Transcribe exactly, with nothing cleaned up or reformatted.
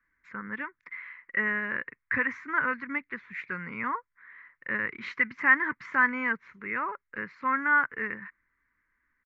sanırım. Ee, karısını öldürmekle suçlanıyor. Ee, işte bir tane hapishaneye atılıyor. Ee, sonra e,